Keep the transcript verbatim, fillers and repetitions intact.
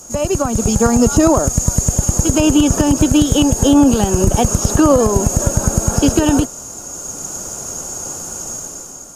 Baby going to be during the tour? The baby is going to be in England at school. She's going to be